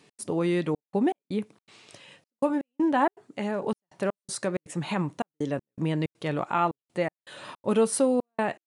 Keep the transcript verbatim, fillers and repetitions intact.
står ju då på mig. Kommer vi in där eh, och sätter oss, ska vi liksom hämta bilen med nyckel och allt det. Och då så